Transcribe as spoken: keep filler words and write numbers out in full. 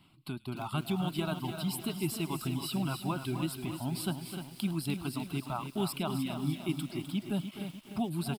de, de la Radio Mondiale Adventiste, et c'est votre émission La Voix de l'Espérance qui vous est présentée par Oscar Miani et toute l'équipe pour vous accueillir.